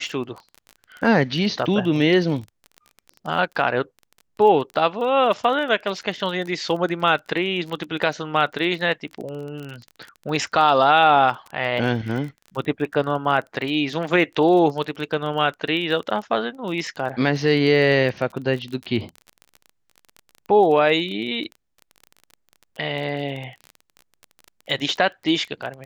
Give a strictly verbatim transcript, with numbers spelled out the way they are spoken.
estudo? Ah, de Tá estudo perto. mesmo. Ah, cara, eu, pô, tava fazendo aquelas questãozinhas de soma de matriz, multiplicação de matriz, né? Tipo, um, um escalar, é, Aham. multiplicando uma matriz, um vetor multiplicando uma matriz. Eu tava fazendo isso, cara. Mas aí é faculdade do quê? Pô, aí é, é de estatística, cara.